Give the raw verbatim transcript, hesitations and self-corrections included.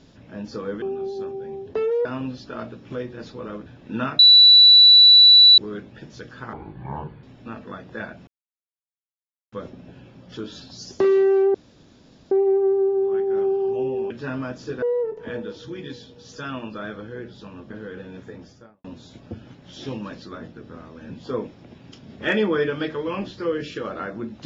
And so everyone knows something. Down to start to play, that's what I would, not word pizzicato, not like that, but just like a horn. Every time I'd sit down, and the sweetest sounds I ever heard is on the heard anything sounds so much like the violin. So anyway, to make a long story short, I would